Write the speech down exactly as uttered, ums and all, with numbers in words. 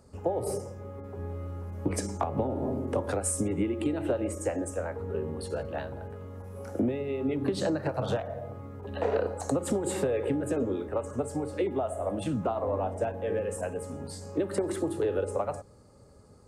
بوست. قلت اه بون دونك راه السميه ديالي كاينه في لا ليست تاع الناس اللي غيقدروا يموتوا هذا العام هذا. مي ما يمكنش انك ترجع، تقدر تموت في كما تنقول لك، راه تقدر تموت في اي بلاصه، راه ماشي بالضروره تاع ايفرست عاد تموت. الا كنت ممكن تموت في ايفرست راه